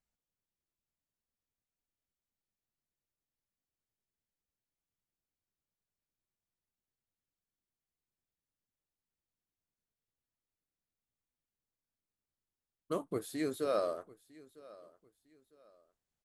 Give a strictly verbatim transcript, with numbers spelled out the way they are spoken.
No, pues sí, o sea,